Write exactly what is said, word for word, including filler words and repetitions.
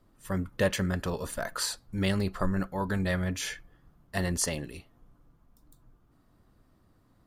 from detrimental effects, mainly permanent organ damage and insanity.